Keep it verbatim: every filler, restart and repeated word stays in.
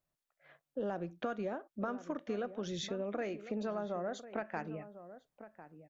La victòria va enfortir la posició del rei, fins aleshores precària.